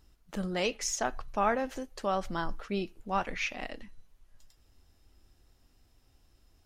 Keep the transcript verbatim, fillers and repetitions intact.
The lakes suck part of the Twelve Mile Creek watershed.